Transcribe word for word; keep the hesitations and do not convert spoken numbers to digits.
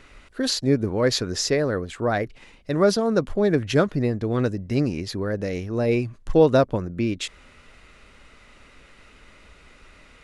Chris knew the voice of the sailor was right and was on the point of jumping into one of the dinghies where they lay pulled up on the beach.